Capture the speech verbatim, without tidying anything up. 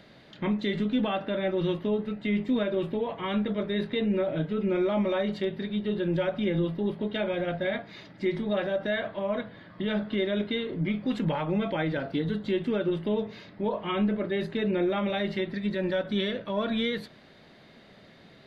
हम चेचू की बात कर रहे हैं दोस्तों। जो चेचू है दोस्तों, आंध्र प्रदेश के न, जो नल्ला मलाई क्षेत्र की जो जनजाति है दोस्तों, उसको क्या कहा जाता है? चेचू कहा जाता है। और यह केरल के भी कुछ भागों में पाई जाती है। जो चेचू है दोस्तों, वो आंध्र प्रदेश के नल्ला मलाई क्षेत्र की जनजाति है और ये